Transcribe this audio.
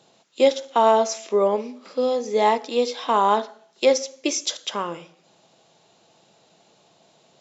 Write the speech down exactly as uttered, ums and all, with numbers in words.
Jetzt als from her that jetzt hard, jetzt bist time.